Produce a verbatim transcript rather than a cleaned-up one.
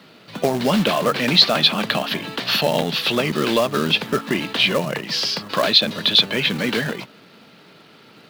or one dollar any size hot coffee. Fall flavor lovers, rejoice. Price and participation may vary.